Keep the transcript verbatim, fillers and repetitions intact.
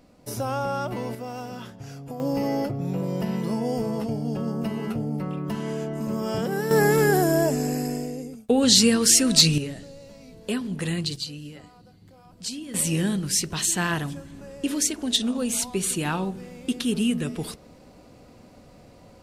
Salvar o mundo. Hoje é o seu dia. É um grande dia. Dias e anos se passaram e você continua especial e querida por todos.